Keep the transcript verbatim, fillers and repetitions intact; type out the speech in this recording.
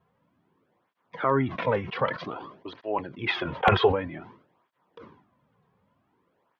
Harry Clay Trexler was born in Easton, Pennsylvania.